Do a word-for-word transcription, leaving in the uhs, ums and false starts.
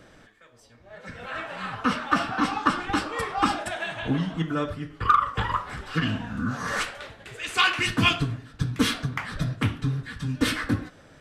Oui, il me l'a appris. C'est ça le beatbox.